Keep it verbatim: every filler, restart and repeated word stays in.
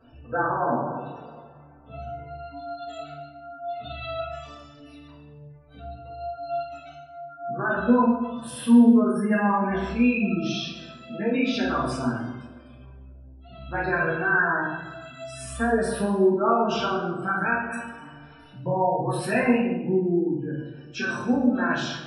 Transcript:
رها مردم سود و زیان خویش نمی‌شناسند، وگرنه سر سوداشان فقط با حسین بود که خونش